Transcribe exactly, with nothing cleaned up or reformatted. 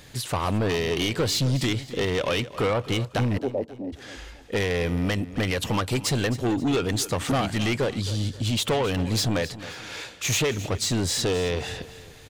fremme øh, ikke at sige det, øh, og ikke gøre det, der er øh, men, men jeg tror, man kan ikke tage landbruget ud af Venstre, fordi Nej. det ligger i, i historien, ligesom at Socialdemokratiets øh,